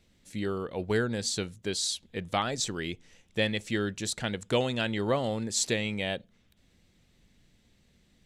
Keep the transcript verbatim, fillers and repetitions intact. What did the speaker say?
your awareness of this advisory than if you're just kind of going on your own, staying at